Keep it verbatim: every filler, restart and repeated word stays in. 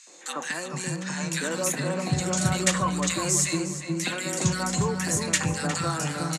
Quiero ser millonario como Jay-Z, tener una dupla en tu cabana.